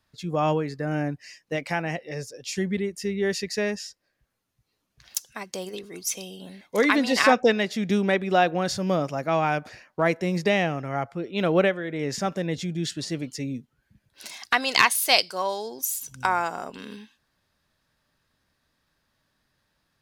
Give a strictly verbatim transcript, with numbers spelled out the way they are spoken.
that you've always done that kind of is attributed to your success? My daily routine. Or even I mean, just something I, that you do maybe like once a month. Like, oh, I write things down, or I put, you know, whatever it is, something that you do specific to you. I mean, I set goals. Um,